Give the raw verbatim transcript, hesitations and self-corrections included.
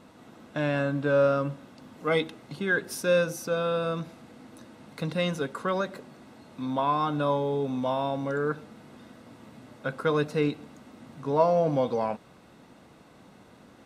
And um, right here it says um, contains acrylic monomer acrylate glomalglam.